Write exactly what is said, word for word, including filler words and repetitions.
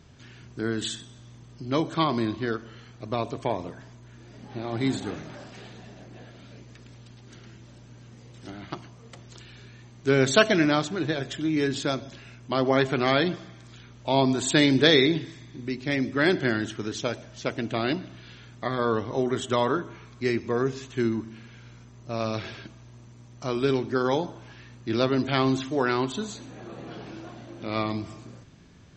There is no comment here about the Father, how he's doing. Uh-huh. The second announcement actually is uh, my wife and I, on the same day, became grandparents for the sec- second time. Our oldest daughter gave birth to uh, a little girl, eleven pounds, four ounces. Um,